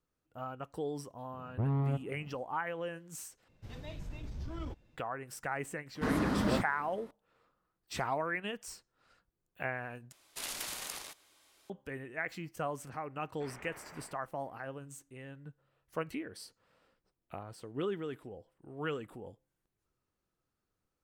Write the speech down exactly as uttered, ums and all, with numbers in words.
uh, Knuckles on the Angel Islands. It makes things true. Guarding Sky Sanctuary. There's Chow. Chower in it. And, and it actually tells how Knuckles gets to the Starfall Islands in Frontiers. Uh, so really, really cool. Really cool.